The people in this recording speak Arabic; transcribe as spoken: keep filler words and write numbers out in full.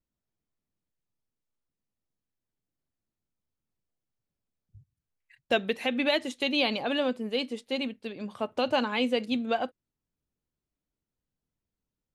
طب بتحبي بقى تشتري، يعني قبل ما تنزلي تشتري بتبقي مخططة انا عايزة اجيب بقى؟